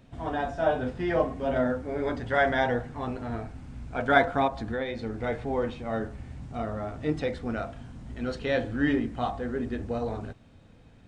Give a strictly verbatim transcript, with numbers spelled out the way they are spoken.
on that side of the field, but our, when we went to dry matter on uh, a dry crop to graze or dry forage, our, our uh, intakes went up. And those calves really popped. They really did well on it.